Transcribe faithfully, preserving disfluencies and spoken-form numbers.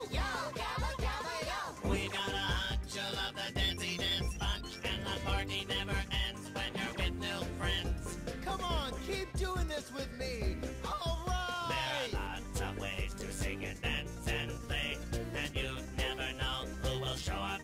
Yo, gabba, gabba, yo. We got a hunch, you love the dancey dance bunch, and the party never ends when you're with new friends. Come on, keep doing this with me. All right. There are lots of ways to sing and dance and play, and you never know who will show up.